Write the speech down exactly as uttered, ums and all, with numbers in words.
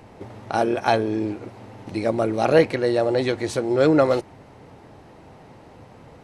al, al digamos, al barré que le llaman ellos, que eso no es una manzana.